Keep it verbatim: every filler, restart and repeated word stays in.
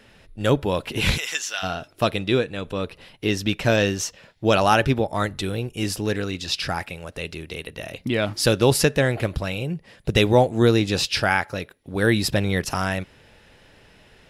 Notebook is uh, fucking do it Notebook is because what a lot of people aren't doing is literally just tracking what they do day to day. Yeah. So they'll sit there and complain, but they won't really just track like where are you spending your time.